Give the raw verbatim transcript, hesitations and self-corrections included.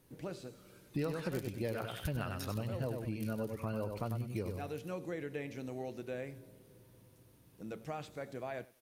Diolch hefyd i eich penant am ein helpu i nabod panel planhigion. Now there's no greater danger in the world today than the prospect of